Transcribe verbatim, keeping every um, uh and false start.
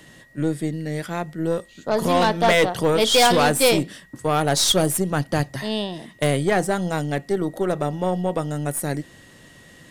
le vénérable Choisi grand maître Choisi. Voilà, Choisi Matata. Mm. Eh, yaza nganga te lokola ba momo ba nganga sali.